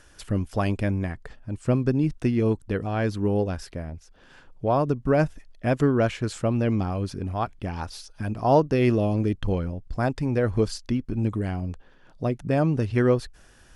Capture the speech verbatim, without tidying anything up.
from flank and neck, and from beneath the yoke their eyes roll askance, while the breath ever rushes from their mouths in hot gasps, and all day long they toil, planting their hoofs deep in the ground. Like them the heroes